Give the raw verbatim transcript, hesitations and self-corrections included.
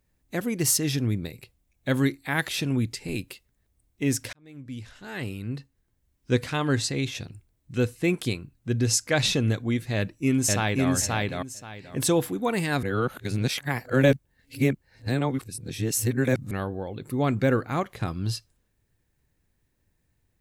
Every decision we make, every action we take is coming behind the conversation, the thinking, the discussion that we've had inside our inside our. Inside our. And so if we want to have in our world, if we want better outcomes,